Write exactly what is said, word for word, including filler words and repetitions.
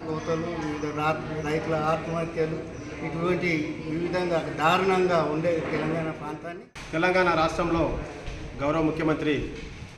కోతలు, వివిధ రైతుల ఆత్మహత్యలు ఇటువంటి వివిధంగా దారుణంగా ఉండే తెలంగాణ ప్రాంతాన్ని తెలంగాణ రాష్ట్రంలో గౌరవ ముఖ్యమంత్రి